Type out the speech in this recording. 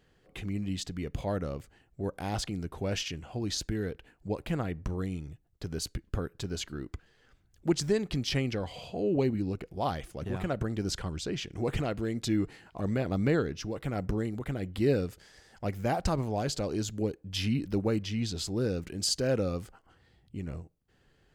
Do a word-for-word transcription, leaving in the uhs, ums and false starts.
communities to be a part of, we're asking the question, Holy Spirit, what can I bring to this per, to this group? Which then can change our whole way we look at life. Like, yeah. what can I bring to this conversation? What can I bring to our my marriage? What can I bring? What can I give? Like, that type of lifestyle is what G, the way Jesus lived, instead of, you know,